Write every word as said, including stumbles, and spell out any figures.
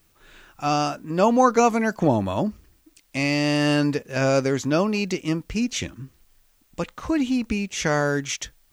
Uh, no more Governor Cuomo, and uh, there's no need to impeach him. But could he be charged